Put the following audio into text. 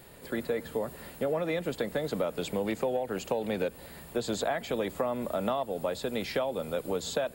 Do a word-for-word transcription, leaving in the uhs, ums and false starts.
Three takes, four. You know, one of the interesting things about this movie, Phil Walters told me that this is actually from a novel by Sidney Sheldon that was set